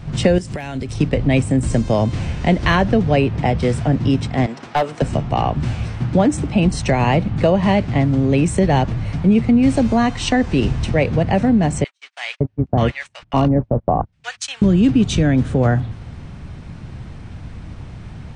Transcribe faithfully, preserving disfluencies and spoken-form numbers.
Chose brown to keep it nice and simple, and add the white edges on each end of the football. Once the paint's dried, go ahead and lace it up, and you can use a black Sharpie to write whatever message you'd like on your football. On your football. What team will you be cheering for?